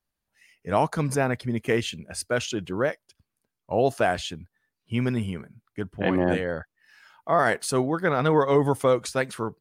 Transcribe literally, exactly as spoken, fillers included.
It all comes down to communication, especially direct, old-fashioned, human to human. Good point Amen. There. All right, so we're gonna. I know we're over, folks. Thanks for